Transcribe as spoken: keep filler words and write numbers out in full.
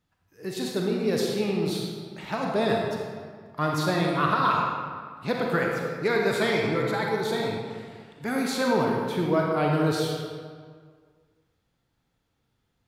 It's just the media seems hell-bent on saying, aha, hypocrite, you're the same, you're exactly the same. Very similar to what I notice